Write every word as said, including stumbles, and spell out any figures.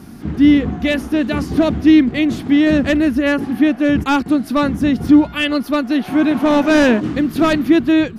Die Gäste, das Top-Team ins Spiel. Ende des ersten Viertels achtundzwanzig zu einundzwanzig für den VfL. Im zweiten Viertel